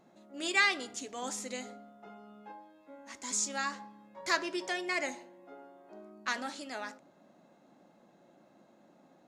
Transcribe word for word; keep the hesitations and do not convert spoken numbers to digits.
未来に希望する。私は旅人になる。あの日の私